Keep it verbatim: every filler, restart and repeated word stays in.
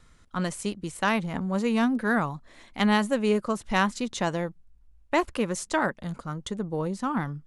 On the seat beside him was a young girl, and as the vehicles passed each other, Beth gave a start and clung to the boy's arm.